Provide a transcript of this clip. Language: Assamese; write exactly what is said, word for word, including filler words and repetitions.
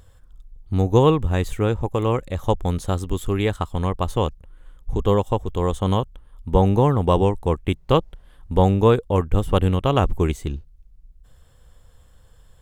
মোগল ভাইচৰয়সকলৰ এশ পঞ্চাছ বছৰীয়া শাসনৰ পাছত সোতৰশ সোতৰ চনত বংগৰ নবাবৰ কৰ্তৃত্বত বংগই অৰ্ধ-স্বাধীনতা লাভ কৰিছিল।